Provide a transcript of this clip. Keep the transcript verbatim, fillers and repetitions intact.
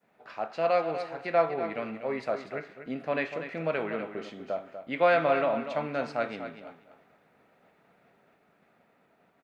가짜라고 사기라고 이런 허위사실을 인터넷 쇼핑몰에 올려놓고 있습니다. 이거야말로 엄청난 사기입니다.